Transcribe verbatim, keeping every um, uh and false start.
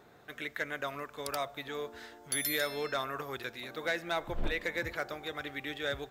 Click करना download को और आपकी जो वीडियो है वो डाउनलोड हो जाती है। तो गाइज़ मैं आपको प्ले करके दिखाता हूँ कि हमारी वीडियो जो है वो